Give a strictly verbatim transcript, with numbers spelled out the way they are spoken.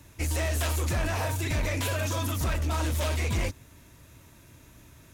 Ich seh es, dass du kleiner heftiger Gangster, schon zum zweiten Mal in Folge gegen